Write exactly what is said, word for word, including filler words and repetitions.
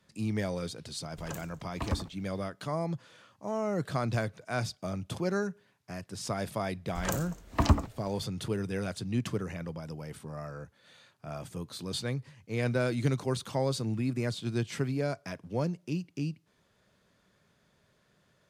Email us at the sci-fi diner podcast at gmail dot com or contact us on Twitter at the sci-fi diner. Follow us on Twitter there. That's a new Twitter handle, by the way, for our uh, folks listening. And uh, you can, of course, call us and leave the answer to the trivia at one eight eight